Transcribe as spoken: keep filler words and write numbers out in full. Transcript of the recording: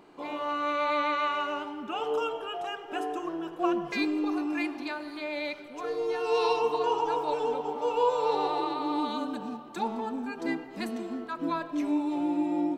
Quando contro tempestuna qua giù, e qua prendi alle quaglia, volno, volno, quando contro tempestuna qua giù.